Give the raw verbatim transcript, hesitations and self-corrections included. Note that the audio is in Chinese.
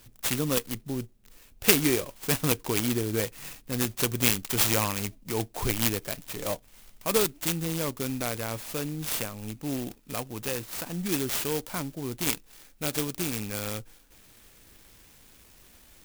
其中的一部配乐哦，非常的诡异，对不对？但是这部电影就是要让你有诡异的感觉哦。好的，今天要跟大家分享一部老谷在三月的时候看过的电影。那这部电影呢，